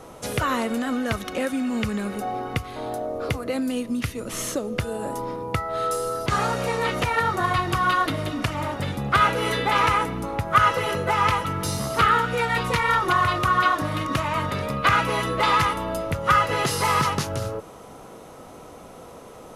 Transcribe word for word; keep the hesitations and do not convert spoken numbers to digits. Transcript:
Five, and I've loved every moment of it. Oh, that made me feel so good. How can I tell my mom and dad I've been back, I've been back? How can I tell my mom and dad I've been back, I've been back?